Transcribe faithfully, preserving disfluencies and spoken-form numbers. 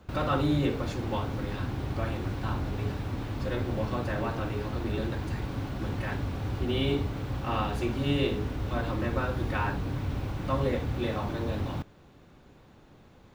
ก็ตอนที่ประชุมบอร์ดบริหารก็เห็นน้ำตาตรงนี้ฉะนั้นผมก็เข้าใจว่าตอนนี้เขาก็มีเรื่องหนักใจเหมือนกันทีนี้สิ่งที่พอทำได้บ้างคือการต้องเรียนเรียนออกพนักงานต่อ